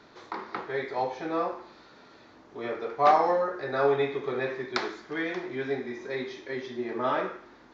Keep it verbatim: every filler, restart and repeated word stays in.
Okay, it's optional. We have the power, and now we need to connect it to the screen using this H D M I.